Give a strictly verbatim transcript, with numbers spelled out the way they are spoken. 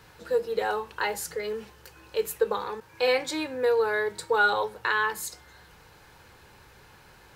cookie dough ice cream. It's the bomb. Angie Miller twelve asked,